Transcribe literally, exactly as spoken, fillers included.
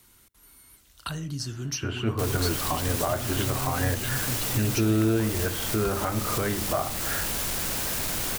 all diese Wünsche 适合这个行业吧，其实这个行业薪资也是还可以吧。